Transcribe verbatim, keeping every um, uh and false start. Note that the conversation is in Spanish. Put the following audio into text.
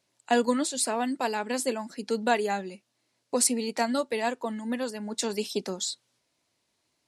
Algunos usaban palabras de longitud variable, posibilitando operar con números de muchos dígitos.